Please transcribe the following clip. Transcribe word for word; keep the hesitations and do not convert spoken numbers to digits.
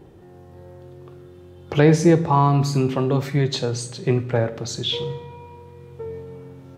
Place your palms in front of your chest in prayer position.